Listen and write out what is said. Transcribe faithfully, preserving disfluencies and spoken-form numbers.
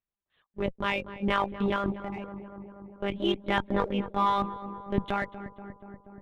with my now fiance, but he definitely saw the dark